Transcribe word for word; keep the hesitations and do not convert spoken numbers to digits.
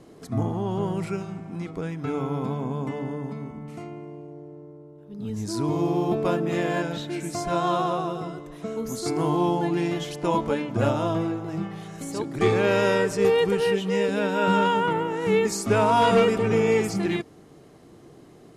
Может, не поймешь. Внизу померкший сад уснул лишь тополь дальний, все грезит в вышине и ставит лист.